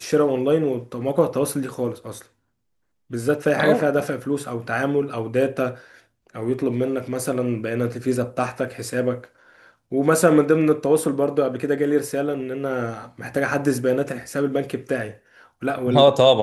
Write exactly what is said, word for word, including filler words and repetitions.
الشراء اونلاين ومواقع التواصل دي خالص اصلا، بالذات في اي حاجه فيها اه. دفع فلوس او تعامل او داتا، او يطلب منك مثلا بيانات الفيزا بتاعتك، حسابك. ومثلا من ضمن التواصل برضو قبل كده جالي رساله ان انا محتاج احدث بيانات الحساب البنكي بتاعي. لا اه وال... طبعا.